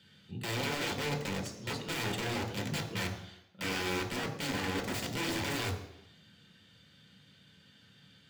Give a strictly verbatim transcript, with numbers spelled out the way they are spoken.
cái đây thì nó sẽ làm cho là kiến thức là cái pin của nó sẽ rơi xuống rồi.